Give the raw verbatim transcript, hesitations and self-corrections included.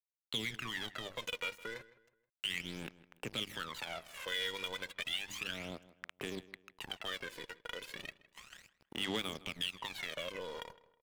todo incluido que vos contrataste, ¿qué tal fue? O sea, ¿fue una buena experiencia? ¿Qué, qué me puedes decir? A ver si... Y bueno, también considerarlo